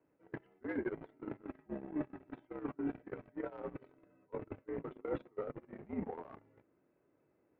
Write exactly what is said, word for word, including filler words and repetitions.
experience the, the food, the service, the ambiance of the famous restaurant in Imola.